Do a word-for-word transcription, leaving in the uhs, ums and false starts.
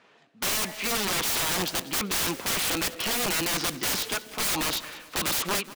Bad funeral signs that give the impression that Canaan is a distant promise for the sweet